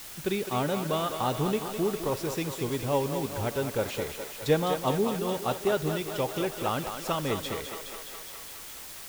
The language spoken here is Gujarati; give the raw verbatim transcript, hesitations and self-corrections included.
મંત્રી આણંદમાં આધુનિક ફૂડ પ્રોસેસિંગ સુવિધાઓનું ઉદ્ઘાટન કરશે, જેમાં અમૂલનો અત્યાધુનિક ચોકલેટ પ્લાન્ટ સામેલ છે.